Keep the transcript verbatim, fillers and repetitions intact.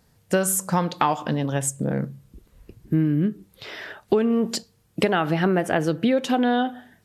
Das kommt auch in den Restmüll. Mhm. Und genau, wir haben jetzt also Biotonne,